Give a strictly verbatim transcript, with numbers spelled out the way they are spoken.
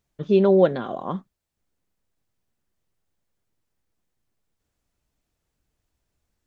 ที่นู่นน่ะเหรอ